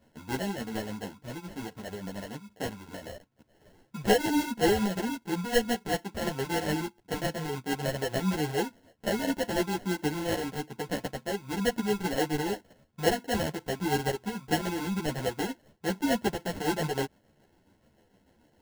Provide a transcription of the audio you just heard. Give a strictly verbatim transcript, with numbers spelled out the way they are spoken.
இரண்டு அதிகாரங்கள் பதிவு செய்யப்பட வேண்டும் எனவும் தெரிவித்துள்ளனர். ஜெர்மனியின் தலைநகரில் உத்தியோக கிளாசிக்கான வெவ்வேறு கொண்டாட்டங்களின் போது நடந்த வன்முறைகளை கையெழுத்த தொலைபேசியை பெறுகிறார் என்று குற்றச்சாட்டப்பட்ட இருபத்தி மூன்று வயதுடைய பெரக்க நாட்டு தகுதி ஒருவருக்கு ஜெர்மனி நீதிமன்றத்தில் ஒத்திவைக்கப்பட்ட சிறை தண்டனை